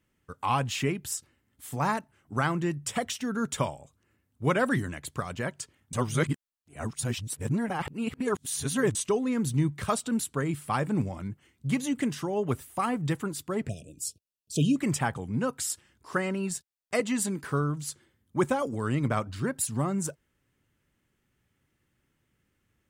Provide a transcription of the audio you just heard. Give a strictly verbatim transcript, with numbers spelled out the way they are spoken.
odd shapes, flat, rounded, textured, or tall. Whatever your next project, Rust-Oleum's new Custom Spray five in one gives you control with five different spray patterns, so you can tackle nooks, crannies, edges, and curves without worrying about drips, runs,